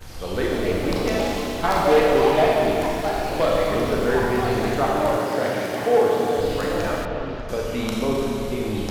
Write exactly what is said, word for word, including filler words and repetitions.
The Labor Day weekend, I'm grateful to have you. But it was a very busy metropolitan attraction, of course, right now. But the most